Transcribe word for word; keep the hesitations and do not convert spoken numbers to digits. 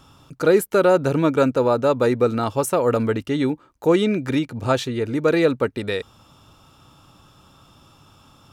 ಕ್ರೈಸ್ತರ ಧರ್ಮಗ್ರಂಥವಾದ ಬೈಬಲ್ನ ಹೊಸ ಒಡಂಬಡಿಕೆಯು coin Greek ಭಾಷೆಯಲ್ಲಿ ಬರೆಯಲ್ಪಟ್ಟಿದೆ.